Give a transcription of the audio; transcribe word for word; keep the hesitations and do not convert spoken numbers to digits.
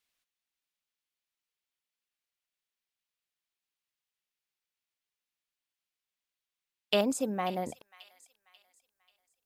Ensimmäinen